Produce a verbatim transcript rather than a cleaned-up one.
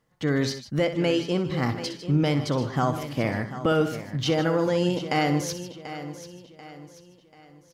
that may impact mental health care, both generally and